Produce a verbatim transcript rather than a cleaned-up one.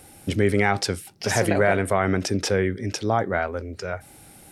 moving out of the Just heavy rail bit. environment into into light rail. And uh,